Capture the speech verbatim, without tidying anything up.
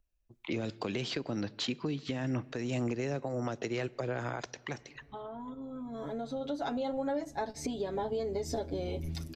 Iba al colegio cuando chico y ya nos pedían greda como material para artes plásticas. Ah, a nosotros, a mí alguna vez arcilla, más bien de esa que,